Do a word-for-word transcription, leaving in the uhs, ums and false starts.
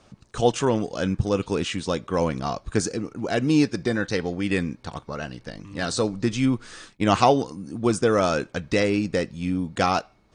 cultural and political issues like growing up? Because at me at the dinner table, we didn't talk about anything. Yeah. So did you, you know, how was there a, a day that you got